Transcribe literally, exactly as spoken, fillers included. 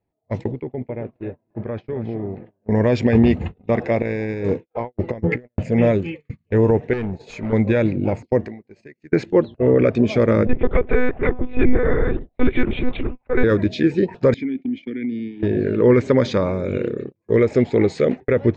Am făcut o comparație cu Brașovul, un oraș mai mic, dar care au campioni naționali, europeni și mondiali la foarte multe secții de sport. La Timișoara, din păcate, prea puțin le fie rușine celor care iau decizii, dar și noi timișorenii o lăsăm așa, o lăsăm să o lăsăm, prea puțin.